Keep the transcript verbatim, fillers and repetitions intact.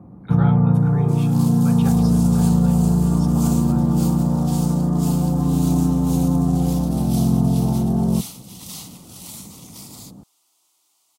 Crown of Creation by Jefferson Family.